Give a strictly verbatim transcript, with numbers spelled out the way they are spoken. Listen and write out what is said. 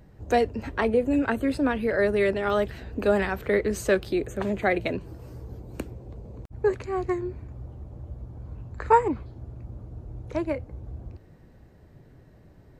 But I gave them, I threw some out here earlier and they're all like going after it. It was so cute. So I'm gonna try it again. Look at him. Come on. Take it.